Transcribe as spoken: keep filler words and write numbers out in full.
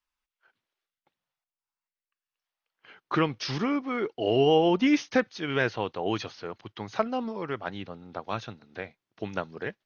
그럼 두릅을 어디 스텝쯤에서 넣으셨어요? 보통 산나물을 많이 넣는다고 하셨는데, 봄나물을?